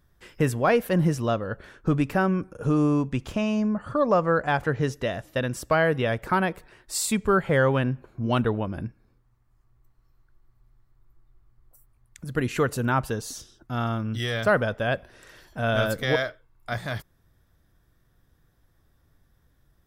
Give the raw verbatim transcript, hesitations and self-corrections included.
His wife and his lover, who become who became her lover after his death, that inspired the iconic superheroine Wonder Woman. It's a pretty short synopsis. Um, yeah. Sorry about that. Uh, That's okay. Wh- I have.